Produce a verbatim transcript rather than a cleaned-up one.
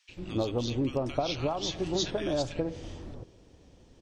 Nós vamos implantar já no segundo semestre